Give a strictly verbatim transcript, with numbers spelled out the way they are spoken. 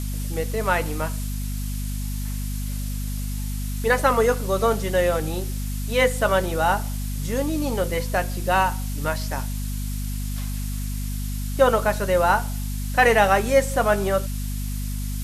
進めてまいります。皆さんもよくご存知のように、イエス様にはじゅうににんの弟子たちがいました。今日の箇所では、彼らがイエス様によって